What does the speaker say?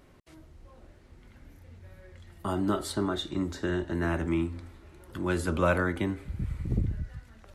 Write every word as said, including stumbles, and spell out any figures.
I'm not so much into anatomy. Where's the bladder again?